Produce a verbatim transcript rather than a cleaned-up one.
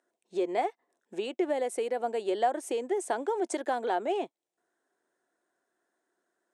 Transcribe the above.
என்ன, வீட்டு வேலை செய்யறவங்க எல்லாரும் சேர்ந்து சங்கம் வச்சிருக்காங்களாமே?